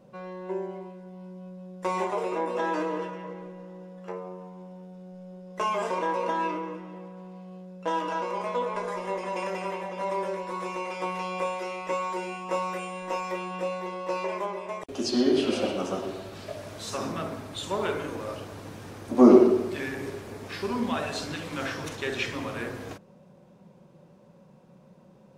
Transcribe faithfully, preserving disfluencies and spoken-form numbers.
Keçeyi şu şartlarda. Sahnem, sual emri var. Buyurun. Ee, Şurun mahallesindeki meşhur gelişme var.